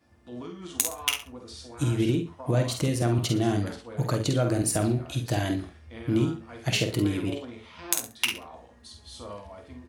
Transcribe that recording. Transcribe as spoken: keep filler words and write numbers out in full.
ibiri wagitezamu kinana ukagibaganisamu itanu ni ashatu n'ibiri.